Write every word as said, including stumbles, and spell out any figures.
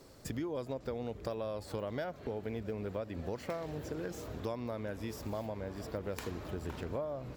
Sibiu, azi noaptea am optat la sora mea, au venit de undeva din Borșa, am înțeles. Doamna mi-a zis, mama mi-a zis că ar vrea să lucreze ceva.